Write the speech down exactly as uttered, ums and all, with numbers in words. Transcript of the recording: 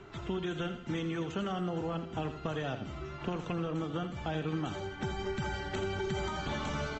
Studiyadan men Ýogşan Nurwan alyp barýarym. Tolkunlarymyzdan aýrylma.